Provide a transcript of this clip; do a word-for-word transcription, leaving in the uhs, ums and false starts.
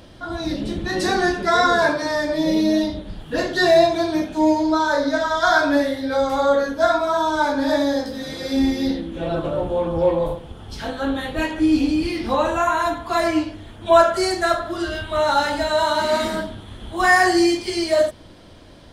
चिट्टे छलकाने नी देखे मिल तू माया नहीं लोड़ जमाने दी बोल बोलो छल में डकी ढोला कोई मोती न पुल माया वाली जी